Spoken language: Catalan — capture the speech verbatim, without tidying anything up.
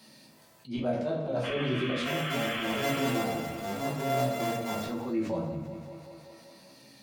Llibertat per a fer modificacions del seu codi font.